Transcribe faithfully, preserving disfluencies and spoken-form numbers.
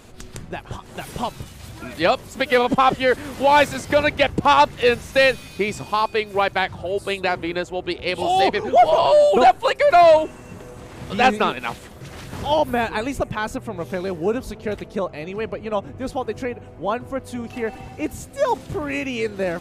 that pop, that pump. Yep, speaking of a pop here, Wise is gonna get popped instead. He's hopping right back, hoping that Venus will be able oh, to save him. Whoa, no. That flicker though! He, That's not enough. Oh man, at least the passive from Rafaelia would have secured the kill anyway, but you know, this fault they trade one for two here. It's still pretty in there